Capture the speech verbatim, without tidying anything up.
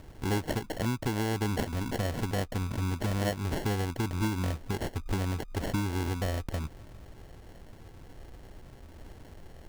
They took untoward incidents after that and, and began an atmosphere of good humour which the pianist diffuses about him.